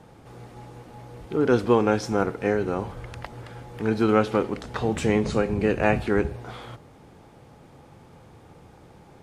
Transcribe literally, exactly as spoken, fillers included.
It really does blow a nice amount of air though. I'm going to do the rest with the pull chain so I can get accurate